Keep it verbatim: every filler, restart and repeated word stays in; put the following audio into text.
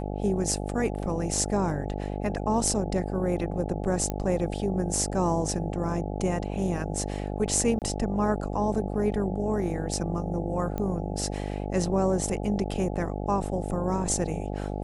He was frightfully scarred, and also decorated with a breastplate of human skulls and dried dead hands, which seemed to mark all the greater warriors among the Warhoons, as well as to indicate their awful ferocity,